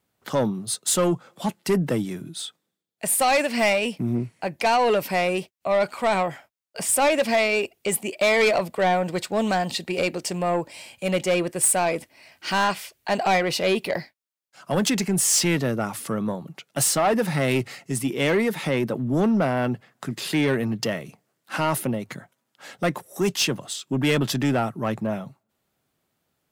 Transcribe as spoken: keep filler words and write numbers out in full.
Thumbs. So what did they use? A scythe of hay, mm-hmm. a gowl of hay, or a crower. A scythe of hay is the area of ground which one man should be able to mow in a day with a scythe, half an Irish acre. I want you to consider that for a moment. A scythe of hay is the area of hay that one man could clear in a day, half an acre. Like, which of us would be able to do that right now?